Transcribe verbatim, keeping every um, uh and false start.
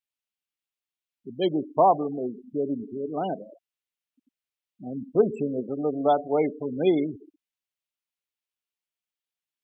The biggest problem is getting to Atlanta. And preaching is a little that way for me.